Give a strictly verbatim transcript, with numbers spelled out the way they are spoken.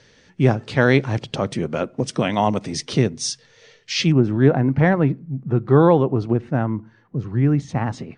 Yeah, Carrie, I have to talk to you about what's going on with these kids. She was real, and apparently the girl that was with them was really sassy.